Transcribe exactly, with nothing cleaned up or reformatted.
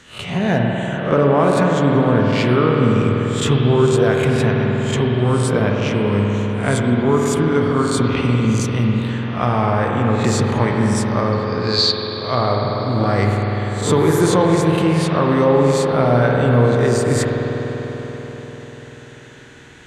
Can, but a lot of times we go on a journey towards that contentment, towards that joy, as we work through the hurts and pains and uh, you know disappointments of this uh, life. So, is this always the case? Are we always, uh, you know, is, is